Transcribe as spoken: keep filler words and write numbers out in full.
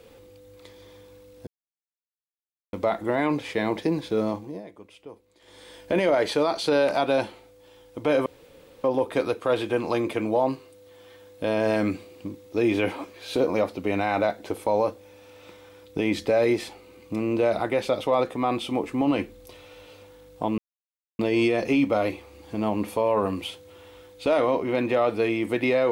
the background shouting, so yeah, good stuff. Anyway, so that's uh, had a, a bit of a look at the President Lincoln one. Um, these are certainly have to be an hard act to follow these days, and uh, I guess that's why they command so much money on the uh, eBay and on forums. So I hope you've enjoyed the video.